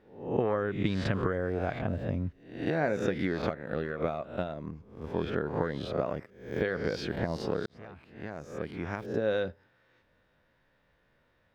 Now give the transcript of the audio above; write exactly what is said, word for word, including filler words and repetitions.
or being temporary, that kind of thing. Yeah, and it's like you were talking earlier about, um, before we started recording, just about like therapists or counselors. Like, yeah, it's like you have to,